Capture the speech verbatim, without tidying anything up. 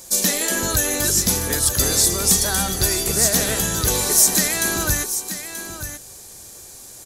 Still is, it's Christmas time, baby. It still